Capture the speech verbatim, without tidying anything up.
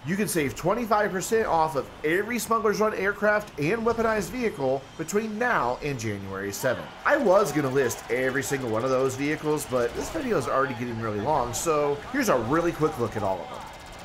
You can save twenty-five percent off of every Smugglers Run aircraft and weaponized vehicle between now and January seventh. I was going to list every single one of those vehicles, but this video is already getting really long, so here's a really quick look at all of them.